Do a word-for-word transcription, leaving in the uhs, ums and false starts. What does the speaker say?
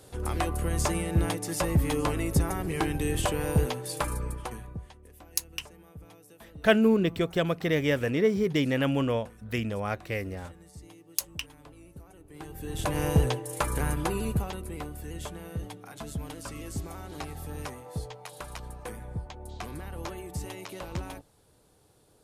I'm your prince and your knight to save you anytime you're in distress. KANU nikio kiama kiria giathanire ihinde inene muno thiine wa Kenya.